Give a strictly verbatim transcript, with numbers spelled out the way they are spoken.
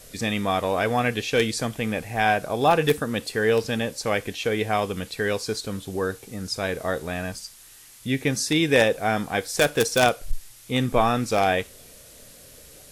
use any model. I wanted to show you something that had a lot of different materials in it so I could show you how the material systems work inside Artlantis. You can see that um, I've set this up in Bonsai